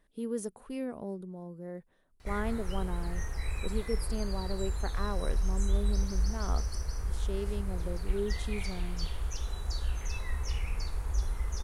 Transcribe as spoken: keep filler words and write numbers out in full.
He was a queer old Mulgar, blind of one eye, but he could stand wide awake for hours, mumbling in his mouth the shaving of the blue cheese rind.